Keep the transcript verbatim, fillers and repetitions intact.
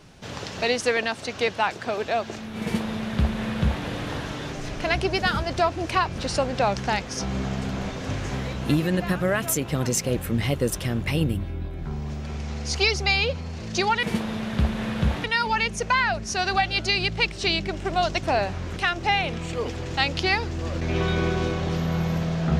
But is there enough to give that coat up? Can I give you that on the dog and cap? Just on the dog, thanks. Even the paparazzi can't escape from Heather's campaigning. Excuse me, do you want to know what it's about so that when you do your picture you can promote the campaign? Sure. Thank you.